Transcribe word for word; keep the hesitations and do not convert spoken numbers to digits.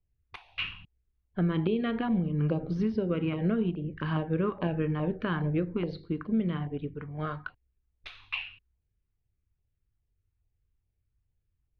Amadiini agamwe nigakuza eizooba rya Nohiri aha biro abiri na bitaano by'okwezi kwa ikumi n'abiri buri mwaka.